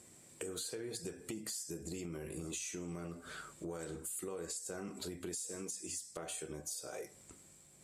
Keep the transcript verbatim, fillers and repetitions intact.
Eusebius depicts the dreamer in Schumann while Florestan represents his passionate side.